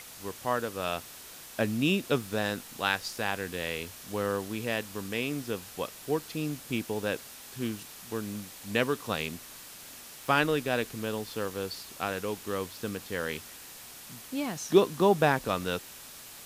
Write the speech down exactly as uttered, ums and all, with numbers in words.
were part of a a neat event last Saturday where we had remains of what fourteen people that who were n- never claimed. Finally got a committal service out at Oak Grove Cemetery. Yes. Go go back on this.